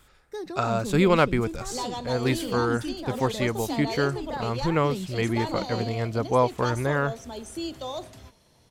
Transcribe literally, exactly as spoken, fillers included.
Uh, so he will not be with us, at least for the foreseeable future. Um, who knows? Maybe if everything ends up well for him there.